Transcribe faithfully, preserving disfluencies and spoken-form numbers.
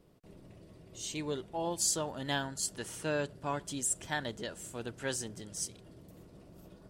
She will also announce the third party's candidate for the presidency.